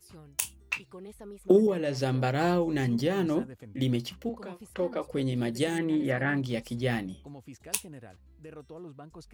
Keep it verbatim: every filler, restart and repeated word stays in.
Ua la zambarau na njano limechipuka kutoka kwenye majani ya rangi ya kijani.